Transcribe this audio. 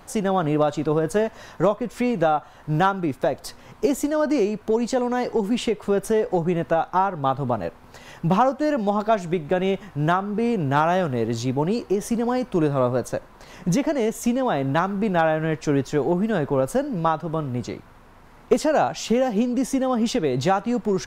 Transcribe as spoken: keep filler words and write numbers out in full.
Cinema নির্বাচিত হয়েছে rocket free the Nambi fact. এই সিনেমা দিয়েই পরিচালনায় অভিষেক হয়েছে অভিনেতা আর মাধবনের। ভারতের মহাকাশ বিজ্ঞানী নাম্বি নারায়ণের জীবনী এই সিনেমায় তুলে ধরা হয়েছে, যেখানে সিনেমায় নাম্বি নারায়ণের চরিত্রে অভিনয় করেছেন মাধবন নিজেই। এছাড়া সেরা হিন্দি সিনেমা হিসেবে জাতীয় পুরস্কার